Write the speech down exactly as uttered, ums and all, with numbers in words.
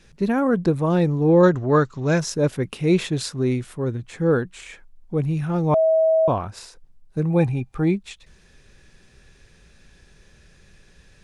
Did our divine Lord work less efficaciously for the Church when he hung on the cross than when he preached?